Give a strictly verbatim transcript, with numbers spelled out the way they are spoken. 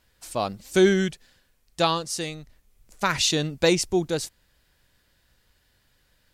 fun. Food, dancing, fashion. Baseball does